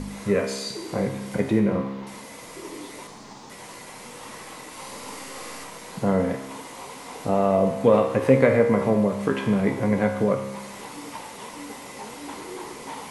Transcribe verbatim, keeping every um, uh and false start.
Yes, I, I do know. All right. Uh, well, I think I have my homework for tonight. I'm gonna have to watch